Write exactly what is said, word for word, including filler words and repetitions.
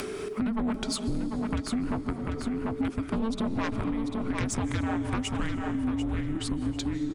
I never went to school, but I couldn't help it. If the fellows don't love him, I guess I'll get on first grade or something too.